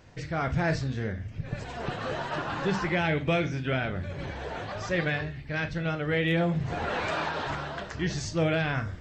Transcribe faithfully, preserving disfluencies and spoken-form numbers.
This car passenger. Just the guy who bugs the driver. Say, man, can I turn on the radio? You should slow down.